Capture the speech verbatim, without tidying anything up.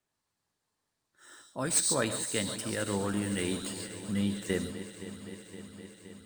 Oes gwaith gen ti ar ôl i'w wneud, neu ddim?